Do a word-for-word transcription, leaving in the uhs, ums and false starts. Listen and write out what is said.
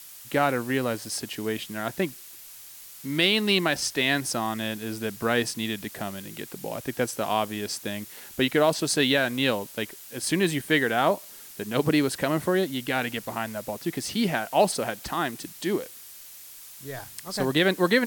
got to realize the situation there. I think mainly my stance on it is that Bryce needed to come in and get the ball. I think that's the obvious thing. But you could also say, yeah, Neil, like as soon as you figured out that nobody was coming for you, you got to get behind that ball too, because he had also had time to do it. Yeah. Okay. So we're giving we're giving